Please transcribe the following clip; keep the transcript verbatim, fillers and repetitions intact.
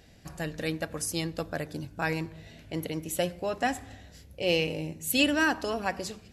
hasta el treinta por ciento para quienes paguen en treinta y seis cuotas, eh, sirva a todos aquellos